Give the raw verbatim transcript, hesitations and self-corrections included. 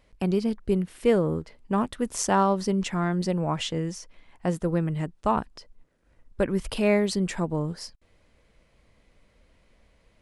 and it had been filled not with salves and charms and washes, as the women had thought, but with cares and troubles.